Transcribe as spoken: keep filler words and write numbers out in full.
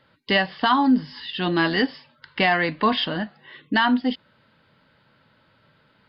Der Sounds-Journalist Gary Bushell nahm sich